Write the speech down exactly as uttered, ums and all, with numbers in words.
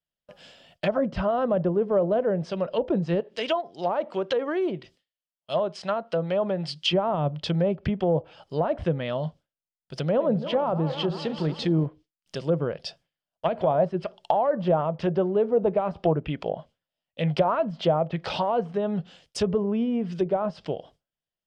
every time I deliver a letter and someone opens it, they don't like what they read. Well, it's not the mailman's job to make people like the mail, but the mailman's job is just simply to deliver it. Likewise, it's our job to deliver the gospel to people, and God's job to cause them to believe the gospel.